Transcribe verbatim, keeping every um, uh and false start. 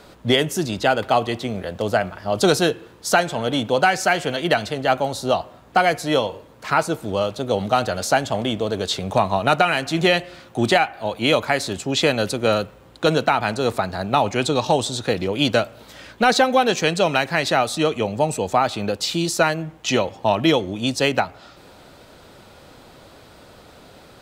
连自己家的高阶经理人都在买哦，这个是三重的利多，大概筛选了一两千家公司哦，大概只有它是符合这个我们刚刚讲的三重利多的一个情况哈。那当然今天股价哦也有开始出现了这个跟着大盘这个反弹，那我觉得这个后市是可以留意的。那相关的权证我们来看一下，是由永丰所发行的七三九哦六五一这一档。